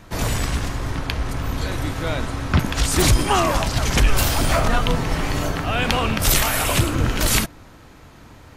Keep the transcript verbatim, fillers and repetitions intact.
I'm on fire!